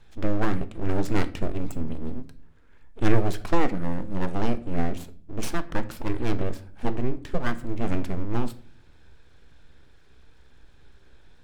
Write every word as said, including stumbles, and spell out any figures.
to be worried when it was not too inconvenient, and it was clear to her that of late years bishoprics and abbeys had been too often given to most